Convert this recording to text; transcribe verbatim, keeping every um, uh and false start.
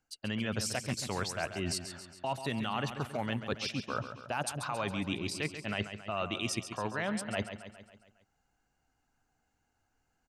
And then you have a second source that is often not as performant but cheaper. That's how I view the A S I C and I uh, the A S I C programs, and I